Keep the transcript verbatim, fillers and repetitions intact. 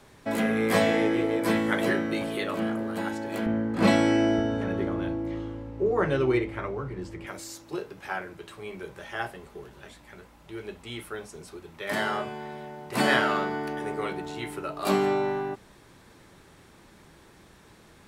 And then kind of hear a big hit on that last end. Kind of dig on that. Or another way to kind of work it is to kind of split the pattern between the, the halving chords. Actually kind of doing the D, for instance, with a down, down, and then going to the G for the up.